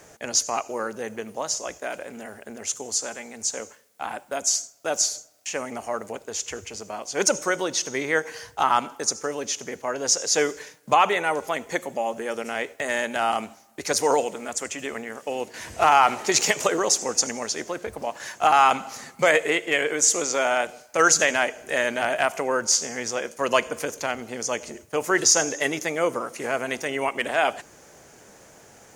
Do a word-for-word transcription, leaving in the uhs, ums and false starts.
in a spot where they'd been blessed like that in their in their school setting. And so uh, that's that's showing the heart of what this church is about. So it's a privilege to be here. Um, it's a privilege to be a part of this. So Bobby and I were playing pickleball the other night, and um, because we're old, and that's what you do when you're old, because um, you can't play real sports anymore, so you play pickleball. Um, but it, you know, this was uh, Thursday night, and uh, afterwards, you know, he's like, for like the fifth time, he was like, feel free to send anything over if you have anything you want me to have.